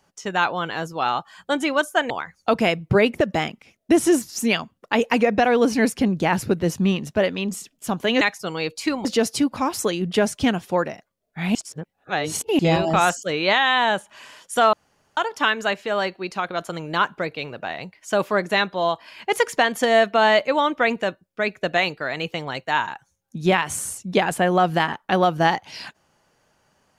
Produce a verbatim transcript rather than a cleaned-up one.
to that one as well. Lindsay, what's the more? Okay, break the bank. This is, you know, I, I bet our listeners can guess what this means, but it means something. Next one, we have two more. It's just too costly. You just can't afford it, right? Right. Yes. Too costly. Yes. So a lot of times I feel like we talk about something not breaking the bank. So for example, it's expensive, but it won't break the break the bank or anything like that. Yes. Yes. I love that. I love that.